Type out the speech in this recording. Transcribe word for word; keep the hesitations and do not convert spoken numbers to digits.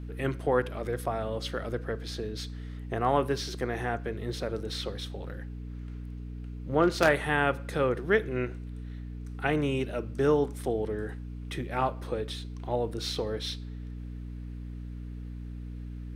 import other files for other purposes, and all of this is going to happen inside of this source folder. Once I have code written, I need a build folder to output all of the source